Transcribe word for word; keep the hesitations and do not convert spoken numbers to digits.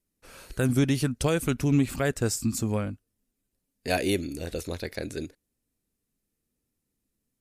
dann würde ich den Teufel tun, mich freitesten zu wollen. Ja, eben, das macht ja keinen Sinn.